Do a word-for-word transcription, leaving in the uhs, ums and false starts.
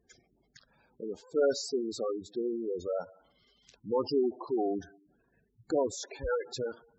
One of the first things I was doing was a module called God's Character